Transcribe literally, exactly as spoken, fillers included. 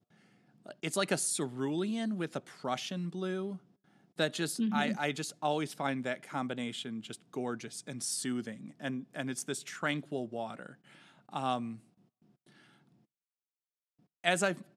it's like a cerulean with a Prussian blue that just, mm-hmm. I, I just always find that combination just gorgeous and soothing. And, and it's this tranquil water. Um, as I've,